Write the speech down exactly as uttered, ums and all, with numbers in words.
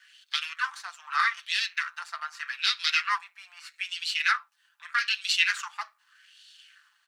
Alors donc ça joue là, et bien dans, dans cette semaine-là, madame a vu Pini Michela, on parle de Michela sur